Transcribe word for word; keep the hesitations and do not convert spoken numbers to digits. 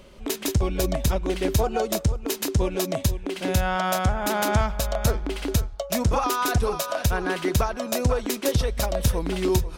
Follow me, I go there, follow you. Follow me. Yeah. You bad, oh, and I dey bad the way you dey shake hands for me, oh.